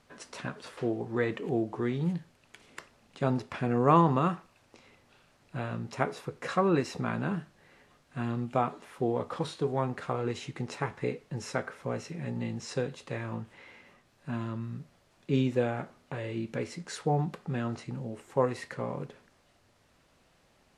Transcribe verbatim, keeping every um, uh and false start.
tapped for red or green. Jund's Panorama um, taps for colourless mana, um, but for a cost of one colourless you can tap it and sacrifice it and then search down um, either a basic swamp, mountain or forest card.